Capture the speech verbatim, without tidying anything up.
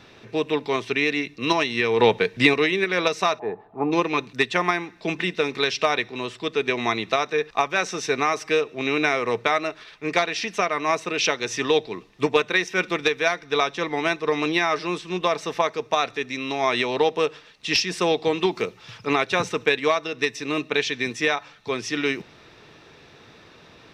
Începutul construirii noi Europe. Din ruinele lăsate în urmă de cea mai cumplită încleștare cunoscută de umanitate, avea să se nască Uniunea Europeană, în care și țara noastră și-a găsit locul. După trei sferturi de veac, de la acel moment, România a ajuns nu doar să facă parte din noua Europa, ci și să o conducă, în această perioadă deținând președinția Consiliului